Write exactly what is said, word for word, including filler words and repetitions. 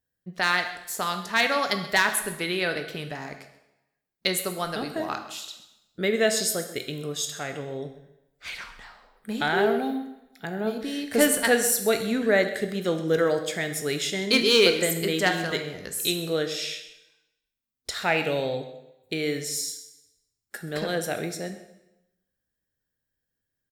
that song title, and that's the video that came back, is the one that okay. we watched. Maybe that's just like the English title. I don't know. Maybe. I don't know. I don't know. Maybe. Because what you read could be the literal translation. It is. But then maybe it definitely the is. English title is Camilla. Cam- is that what you said?